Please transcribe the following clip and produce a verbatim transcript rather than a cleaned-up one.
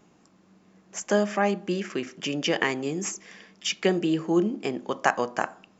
Stir Fry beef with ginger onions Chicken Bee Hoon and Otak Otak